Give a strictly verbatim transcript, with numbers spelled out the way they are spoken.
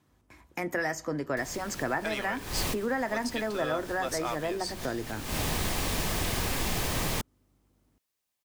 Entre les condecoracions que va rebre figura la Gran Creu de l'Orde d'Isabel la Catòlica.